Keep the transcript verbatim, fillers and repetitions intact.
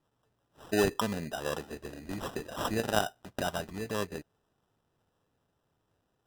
Fue comendador de Beliz de la Sierra y caballero de